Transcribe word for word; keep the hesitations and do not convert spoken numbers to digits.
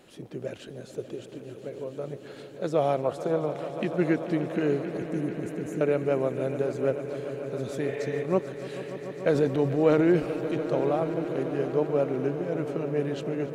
szintű versenyeztetést tudjuk megoldani. Ez a hármas célnok. Itt mögöttünk egy tűztisztőszeremben van rendezve ez a szép célnok. Ez egy dobóerő, itt ahol állunk, egy dobóerő, lövőerő fölmérés mögött.